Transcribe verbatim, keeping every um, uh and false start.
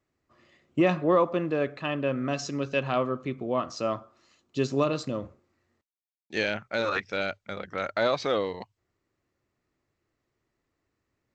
Yeah, we're open to kind of messing with it however people want. So just let us know. Yeah, I like that. I like that. I also